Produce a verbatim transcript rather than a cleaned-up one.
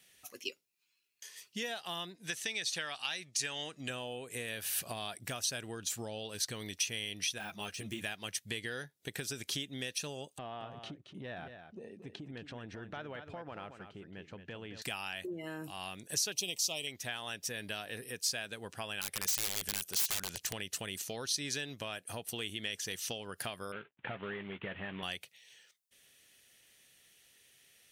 with you. Yeah, um, the thing is, Tara, I don't know if uh, Gus Edwards' role is going to change that much and be that much bigger because of the Keaton Mitchell. Uh, uh, Ke- yeah, yeah, the, the Keaton Mitchell injury. By the way, pour one out for Keaton Mitchell, Billy's guy. Yeah. Um, it's such an exciting talent, and uh, it, it's sad that we're probably not going to see him even at the start of the twenty twenty-four season, but hopefully he makes a full recover, recovery and we get him like